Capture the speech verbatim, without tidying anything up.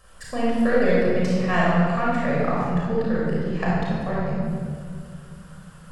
Explained further that Minty had, on the contrary, often told her that he had a farthing.